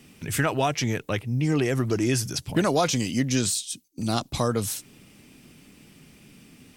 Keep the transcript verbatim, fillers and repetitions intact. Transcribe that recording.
If you're not watching it, like nearly everybody is at this point. You're not watching it. You're just not part of